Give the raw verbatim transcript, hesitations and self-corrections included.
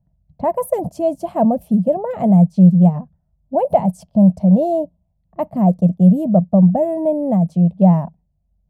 ta kasance jiha mafi girma a Najeriya, wanda a cikinta ne aka ƙirƙiri babban birnin Najeriya.